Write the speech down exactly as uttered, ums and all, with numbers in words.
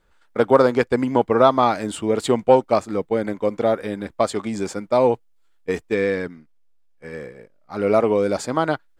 Recuerden que este mismo programa en su versión podcast lo pueden encontrar en espacio quince centavos este, eh, a lo largo de la semana.